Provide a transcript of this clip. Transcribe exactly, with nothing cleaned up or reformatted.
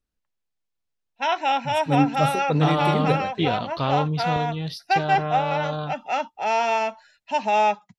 Men masuk peneliti juga berarti ya? Kalau misalnya secara